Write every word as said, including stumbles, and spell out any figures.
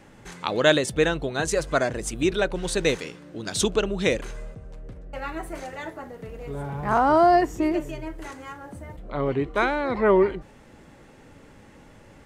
Ahora la esperan con ansias para recibirla como se debe, una supermujer. Se van a celebrar cuando regresen. Ah, sí. ¿Qué tienen planeado hacer? Ahorita